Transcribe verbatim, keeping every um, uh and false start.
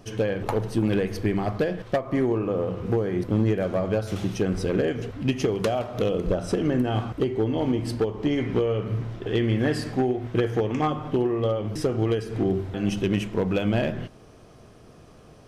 de opțiunile exprimate. Papiul Bolyai Unirea va avea suficienți elevi, Liceul de Artă de asemenea, economic, sportiv, Eminescu, Reformatul, Săvulescu, niște mici probleme.